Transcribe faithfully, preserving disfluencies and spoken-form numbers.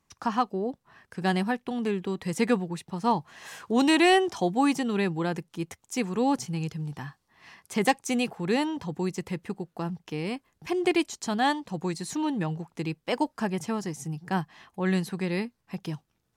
축하하고 그간의 활동들도 되새겨보고 싶어서 오늘은 더보이즈 노래 몰아듣기 특집으로 진행이 됩니다. 제작진이 고른 더보이즈 대표곡과 함께 팬들이 추천한 더보이즈 숨은 명곡들이 빼곡하게 채워져 있으니까 얼른 소개를 할게요.